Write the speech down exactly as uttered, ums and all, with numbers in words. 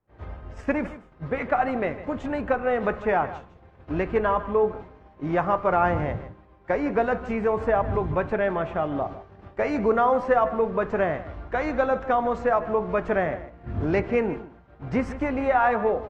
सिर्फ बेकारी में कुछ नहीं कर रहे हैं बच्चे आज, लेकिन आप लोग यहां पर आए हैं, कई गलत चीजों से आप लोग बच रहे हैं माशाअल्लाह, कई गुनाहों से आप लोग बच रहे हैं, कई गलत कामों से आप लोग बच रहे हैं, लेकिन जिसके लिए आए हो